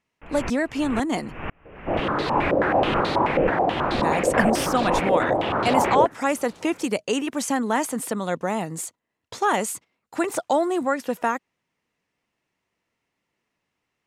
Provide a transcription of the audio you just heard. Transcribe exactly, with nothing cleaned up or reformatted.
like European linen, bags, and so much more. And it's all priced at fifty to eighty percent less than similar brands. Plus, Quince only works with factories